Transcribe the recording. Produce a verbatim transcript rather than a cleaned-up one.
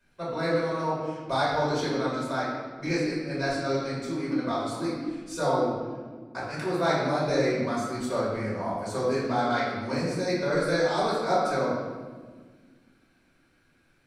I'm not blaming on no bipolar shit, but I'm just like, because, it, and that's another thing too, even about the sleep. So I think it was like Monday, my sleep started being off. And so then by like Wednesday, Thursday, I was up till